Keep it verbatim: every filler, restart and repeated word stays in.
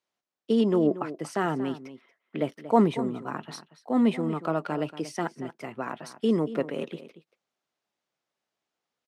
I nu att det saamit let komissionna vaaras. Komissionna kalkaa lehki saametsä vaaras. I nu pepelit.